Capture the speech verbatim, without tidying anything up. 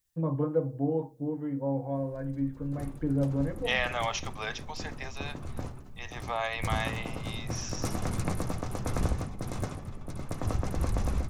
Uma banda boa, cover, igual rola lá de vez em quando, mais pesadona é bom. É, não, acho que o Blood com certeza ele vai mais...